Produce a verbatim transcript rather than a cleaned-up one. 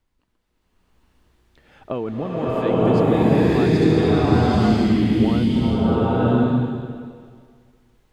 Oh, and one more thing. This mainly applies to one.